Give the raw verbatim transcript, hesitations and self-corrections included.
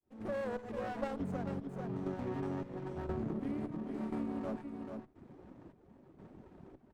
Avanza, avanza.